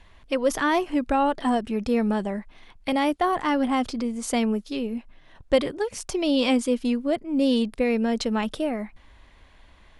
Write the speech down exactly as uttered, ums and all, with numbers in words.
It was I who brought up your dear mother, and I thought I would have to do the same with you, but it looks to me as if you wouldn't need very much of my care.